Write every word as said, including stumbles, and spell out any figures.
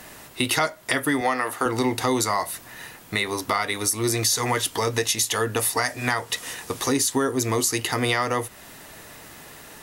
He cut every one of her little toes off. Mabel's body was losing so much blood that she started to flatten out, the place where it was mostly coming out of